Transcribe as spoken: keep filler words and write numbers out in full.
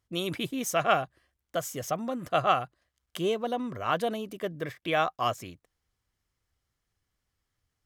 पत्नीभिः सह तस्य सम्बन्धः केवलं राजनैतिकदृष्ट्या आसीत्।